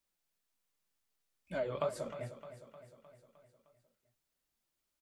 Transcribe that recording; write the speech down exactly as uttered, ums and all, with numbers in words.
ايوه اثر يعني.